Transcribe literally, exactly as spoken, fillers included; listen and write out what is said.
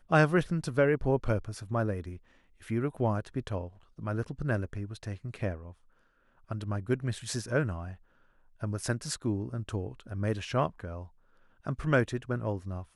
I have written to very poor purpose of my lady, if you require to be told that my little Penelope was taken care of, under my good mistress's own eye, and was sent to school and taught and made a sharp girl, and promoted when old enough,